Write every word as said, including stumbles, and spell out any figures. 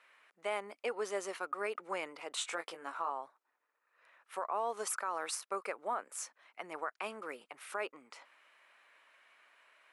Then it was as if a great wind had struck in the hall. For all the scholars spoke at once, and they were angry and frightened.